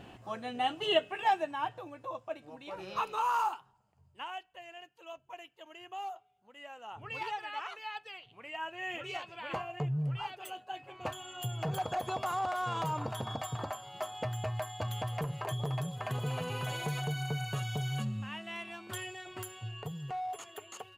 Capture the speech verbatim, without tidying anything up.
உன்னை நம்பி எப்படி அந்த நாட்டை உங்ககிட்ட ஒப்படைக்க முடியும்? அம்மா, நாட்டை இடத்தில் ஒப்படைக்க முடியுமா? முடியாதா? முடியாது முடியாது முடியாது முடியாது சொல்லத்தக்குமா சொல்லத்தக்குமா